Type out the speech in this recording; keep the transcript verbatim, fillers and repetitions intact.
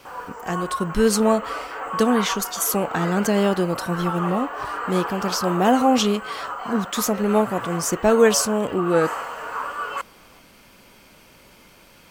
à notre besoin dans les choses qui sont à l'intérieur de notre environnement, mais quand elles sont mal rangées, ou tout simplement quand on ne sait pas où elles sont, ou euh,